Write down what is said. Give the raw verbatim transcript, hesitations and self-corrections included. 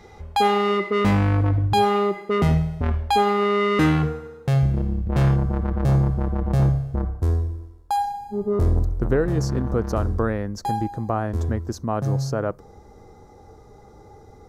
The various inputs on Brains can be combined to make this module setup